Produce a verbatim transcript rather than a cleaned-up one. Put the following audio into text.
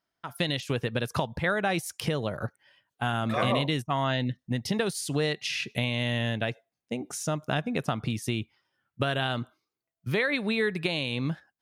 not finished with it, but it's called Paradise Killer. Um, oh. And it is on Nintendo Switch, and I think something, I think it's on P C, but um, very weird game.